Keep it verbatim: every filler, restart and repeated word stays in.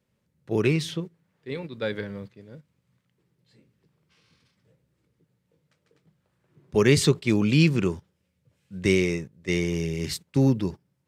Por isso... Tem um do Dai Vernon aqui, né? Sim. Por isso que o livro de, de estudo